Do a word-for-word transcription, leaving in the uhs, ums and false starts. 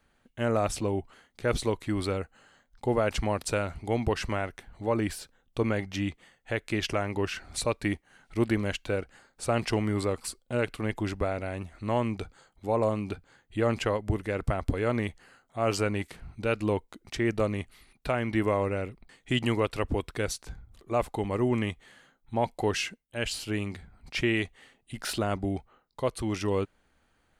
N. László, Caps Lock User, Kovács Marcell, Gombos Márk, Valisz, Tomek G, Hekkés Lángos, Szati, Rudimester, Sancho Musax, Elektronikus Bárány, Nand, Valand, Jancsa Burgerpápa Jani, Arzenik, Deadlock, Csédani, Time Devourer, Hídnyugatra Podcast, Lavko Maruni, Makkos, S-String, Csé, X-Lábú, Kacúr Zsolt,